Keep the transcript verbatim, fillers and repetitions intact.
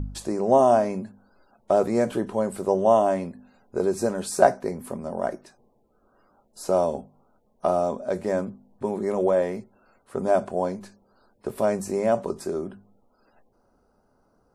the line, uh, the entry point for the line that is intersecting from the right. So, uh, again, moving away from that point defines the amplitude.